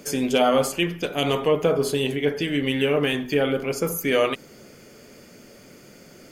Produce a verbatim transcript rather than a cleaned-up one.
in JavaScript hanno portato significativi miglioramenti alle prestazioni